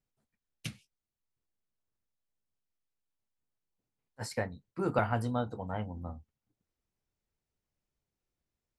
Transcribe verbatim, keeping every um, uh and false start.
確かに。プーから始まるとこないもんな。